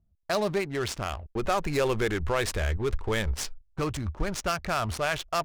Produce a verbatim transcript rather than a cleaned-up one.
Elevate your style without the elevated price tag with Quince. Go to quince dot com slash up